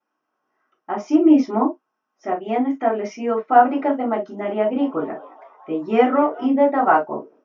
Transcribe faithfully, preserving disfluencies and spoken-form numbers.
Asimismo, se habían establecido fábricas de maquinaria agrícola, de hierro y de tabaco.